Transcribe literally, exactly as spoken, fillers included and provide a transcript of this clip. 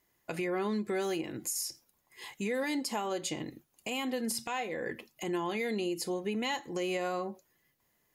of your own brilliance. You're intelligent and inspired, and all your needs will be met, Leo.